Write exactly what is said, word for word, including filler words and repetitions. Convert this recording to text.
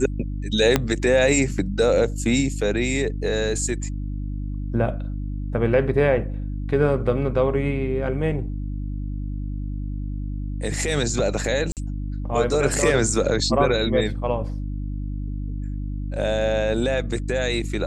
اللعيب بتاعي في الد... في فريق آه سيتي. لا. طب اللعيب بتاعي كده ضمن دوري ألماني؟ الخامس بقى، تخيل. هو اه يبقى الدوري كده الدوري. الخامس بقى، مش الدوري خلاص ماشي الألماني. خلاص. آه اللاعب بتاعي في